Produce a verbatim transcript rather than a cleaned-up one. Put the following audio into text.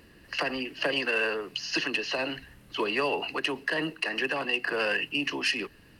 翻译翻译了四分之三左右，我就感感觉到那个译著是有